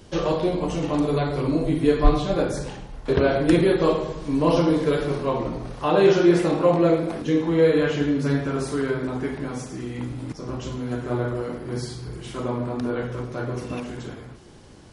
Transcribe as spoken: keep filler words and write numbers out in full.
O tym, o czym pan redaktor mówi, wie pan Śniadecki. Bo jak nie wie, to może mieć dyrektor problem. Ale jeżeli jest tam problem, dziękuję, ja się nim zainteresuję natychmiast i zobaczymy, jak daleko jest świadomy pan dyrektor tego, co tam się dzieje.